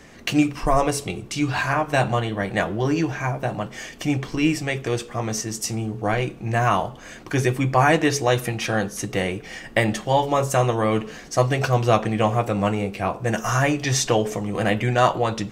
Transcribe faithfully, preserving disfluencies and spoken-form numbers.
Can you promise me? Do you have that money right now? Will you have that money? Can you please make those promises to me right now? Because if we buy this life insurance today and twelve months down the road, something comes up and you don't have the money account, then I just stole from you and I do not want to